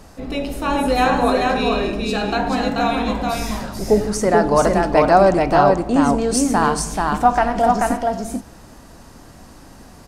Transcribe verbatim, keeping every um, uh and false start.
Tem que fazer agora, que, que já está com ele tal e tal. O concurseiro agora tem que pegar o edital, esmiuçar e focar naquela disciplina.